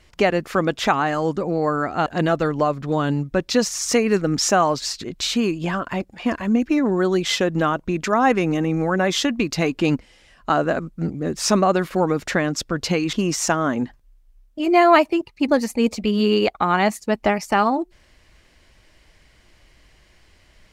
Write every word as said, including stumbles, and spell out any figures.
get it from a child or uh, another loved one, but just say to themselves, gee, yeah, I, I maybe really should not be driving anymore, and I should be taking uh, the, some other form of transportation. Key sign. You know, I think people just need to be honest with themselves.